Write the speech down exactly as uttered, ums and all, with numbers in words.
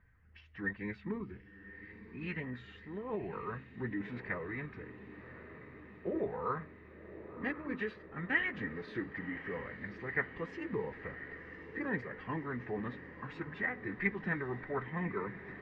drinking a smoothie. Eating slower reduces calorie intake. Or maybe we just imagine the soup to be filling. It's like a placebo effect. Feelings like hunger and fullness are subjective. People tend to report hunger